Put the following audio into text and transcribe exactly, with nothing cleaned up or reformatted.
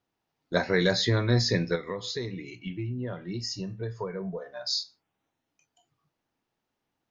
Las relaciones entre Rosselli y Vignoli siempre fueron buenas.